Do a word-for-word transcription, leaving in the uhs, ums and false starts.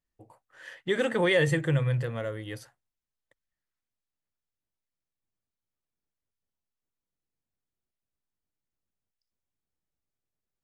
Yo creo que voy a decir que una mente maravillosa.